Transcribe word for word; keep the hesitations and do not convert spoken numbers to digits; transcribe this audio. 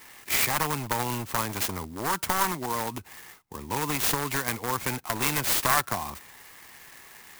Shadow and Bone finds us in a war-torn world where lowly soldier and orphan Alina Starkov